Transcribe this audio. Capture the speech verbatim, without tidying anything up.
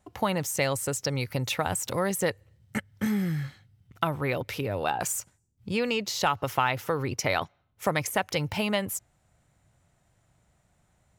a point of sale system you can trust, or is it a real P O S? You need Shopify for retail. From accepting payments